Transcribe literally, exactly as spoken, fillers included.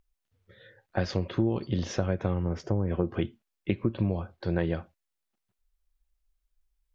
À son tour, il s'arrêta un instant et reprit: — Écoute-moi, Tonaïa.